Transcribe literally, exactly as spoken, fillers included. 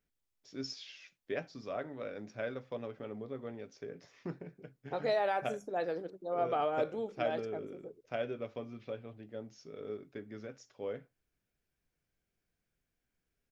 Es ist schwer zu sagen, weil einen Teil davon habe ich meiner Mutter gar nicht erzählt. Okay, ja, da hat sie es vielleicht auch nicht mitgekriegt, aber, aber du vielleicht Teile, kannst es. Teile davon sind vielleicht noch nicht ganz äh, dem Gesetz treu.